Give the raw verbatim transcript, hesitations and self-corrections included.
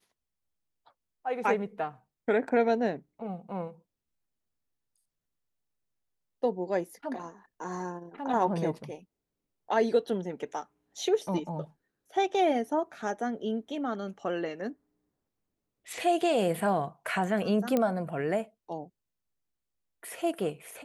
아, 이거 아, 재밌다. 그래? 그러면은 응, 응. 또 뭐가 하나, 있을까? 아, 하나 아, 더 오케이, 내줘. 오케이. 아, 이것 좀 재밌겠다. 쉬울 어, 수도 있어. 어. 세계에서 가장 인기 많은 벌레는? 세계에서 가장 인기 가장, 많은 벌레? 어, 세 개.